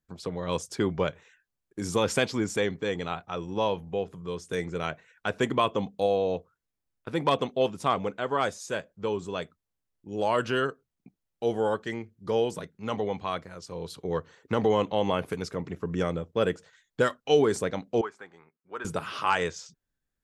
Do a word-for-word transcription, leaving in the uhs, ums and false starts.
from somewhere else too, but it's essentially the same thing. And I, I love both of those things. And I, I think about them all. I think about them all the time. Whenever I set those like larger overarching goals, like number one podcast host or number one online fitness company for Beyond Athletics, they're always like, I'm always thinking, what is the highest